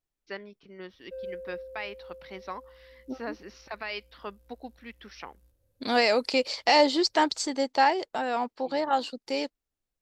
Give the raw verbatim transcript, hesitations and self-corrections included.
amis qui ne, qui ne peuvent pas être présents, ça, ça va être beaucoup plus touchant. Ouais, ok. Euh, juste un petit détail, euh, on pourrait rajouter